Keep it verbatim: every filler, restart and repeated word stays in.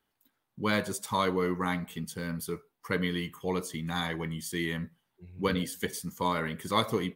where does Taiwo rank in terms of Premier League quality now when you see him, mm-hmm. when he's fit and firing? Because I thought he